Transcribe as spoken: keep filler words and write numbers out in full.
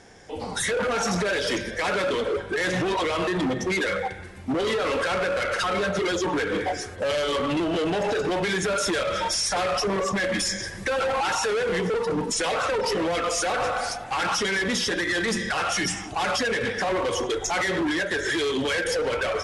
ხელფასის გარეშე გადადოთ ეს ბოლო რამდენიმე კვირა მოიარო გარდადა ქალიანთი მეზობლები მოხდეს მობილიზაცია სარწმუნოების და ასევე ვიყოთ მზადხელში ვარ მზად არჩევნების შედეგების დაცვის არჩევნების თავებას უკვე წაგებულია ეს ეთხოვა და